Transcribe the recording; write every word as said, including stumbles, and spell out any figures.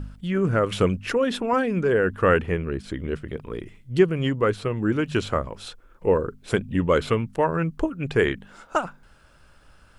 "You have some choice wine there," cried Henry significantly, "given you by some religious house, or sent you by some foreign potentate. Ha!"